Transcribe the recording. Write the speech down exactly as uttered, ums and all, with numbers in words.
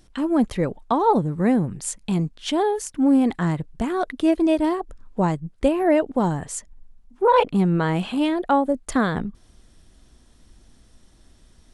I went through all the rooms, and just when I'd about given it up, why, there it was, right in my hand all the time.